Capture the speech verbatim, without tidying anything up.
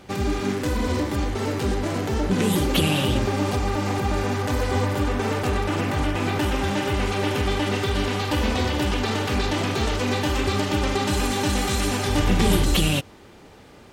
Be game. Be game.